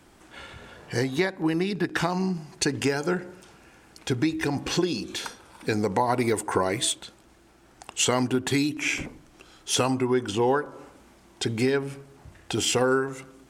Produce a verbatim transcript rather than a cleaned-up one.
And yet we need to come together to be complete in the body of Christ. Some to teach, some to exhort, to give, to serve,